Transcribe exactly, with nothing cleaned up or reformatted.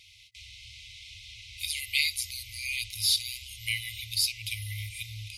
His remains are now lying at the Sodom Memorial in the cemetery in